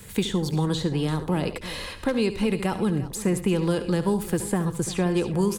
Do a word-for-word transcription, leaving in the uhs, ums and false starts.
Officials monitor the outbreak. Premier Peter Gutwein says the alert level for South Australia will